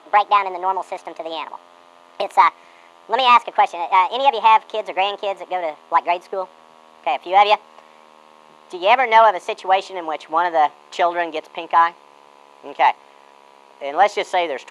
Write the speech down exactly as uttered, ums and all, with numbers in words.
break down in the normal system to the animal. It's, uh, let me ask a question. Uh, any of you have kids or grandkids that go to, like, grade school? Okay, a few of you. Do you ever know of a situation in which one of the children gets pink eye? Okay. And let's just say there's